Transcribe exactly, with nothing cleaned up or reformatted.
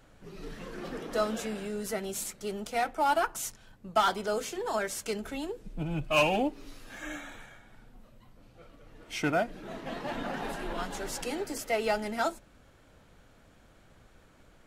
Don't you use any skincare products? Body lotion or skin cream? No. Should I? If you want your skin to stay young and healthy,